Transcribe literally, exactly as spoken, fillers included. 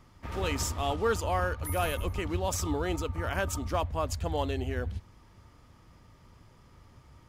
place. Uh, where's our guy at? Okay, we lost some Marines up here. I had some drop pods come on in here.